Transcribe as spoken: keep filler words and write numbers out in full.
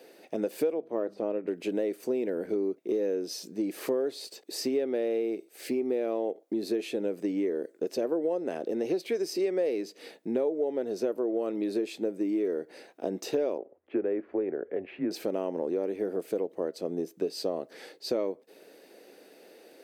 And the fiddle parts on it are Janae Fleener, who is the first C M A Female Musician of the Year that's ever won that. In the history of the C M As, no woman has ever won Musician of the Year until Janae Fleener, and she is phenomenal. You ought to hear her fiddle parts on this, this song. So